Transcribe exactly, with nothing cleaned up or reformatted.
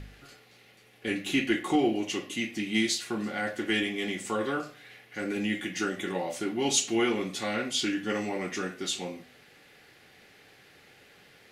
and keep it cool, which will keep the yeast from activating any further, and then you could drink it off. It will spoil in time, so you're going to want to drink this one